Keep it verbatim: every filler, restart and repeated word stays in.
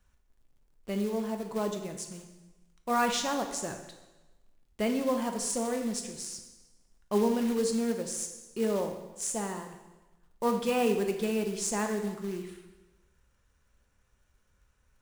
Then you will have a grudge against me, or I shall accept. Then you will have a sorry mistress, a woman who is nervous, ill, sad, or gay with a gaiety sadder than grief.